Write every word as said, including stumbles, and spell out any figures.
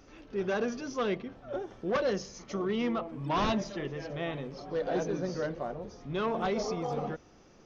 Dude, that is just like, what a stream monster this man is. Wait, Ice is in grand finals? No, Ice is in grand